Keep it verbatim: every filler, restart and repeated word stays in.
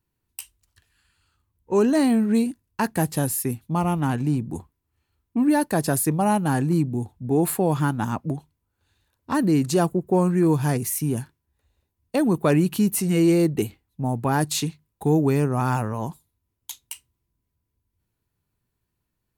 Olee nri a kachasị mara n'ala Igbo? Nri a kachasị mara n'ala Igbo bụ ofe ọha na akpụ. A na-eji akwụkwọ nri ọha esi ya. E nwekwara ike itinye ya ede ma ọ bụ achị ka o wee rọọ arọọ.